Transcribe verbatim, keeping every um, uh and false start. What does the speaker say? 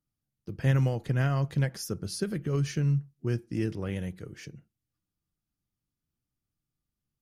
The Panama Canal connects the Pacific Ocean with the Atlantic Ocean.